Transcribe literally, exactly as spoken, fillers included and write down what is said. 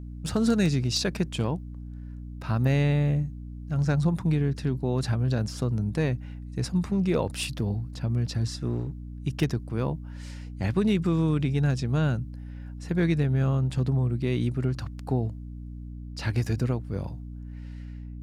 선선해지기 시작했죠. 밤에 항상 선풍기를 틀고 잠을 잤었는데 이제 선풍기 없이도 잠을 잘 수 있게 됐고요. 얇은 이불이긴 하지만 새벽이 되면 저도 모르게 이불을 덮고 자게 되더라고요.